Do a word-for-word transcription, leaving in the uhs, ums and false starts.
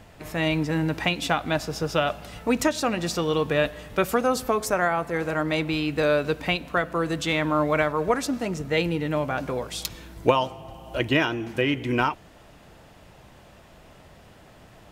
things, and then the paint shop messes us up. We touched on it just a little bit, but for those folks that are out there that are maybe the, the paint prepper, the jammer, or whatever, what are some things that they need to know about doors? Well, again, they do not